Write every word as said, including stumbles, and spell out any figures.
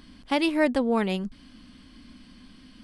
Hetty heard the warning.